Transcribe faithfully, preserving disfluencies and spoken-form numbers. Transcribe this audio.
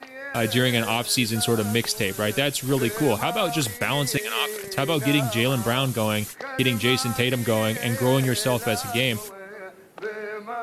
uh, during an off-season sort of mixtape, right? That's really cool. How about just balancing an offense? How about getting Jaylen Brown going, getting Jason Tatum going, and growing yourself as a game?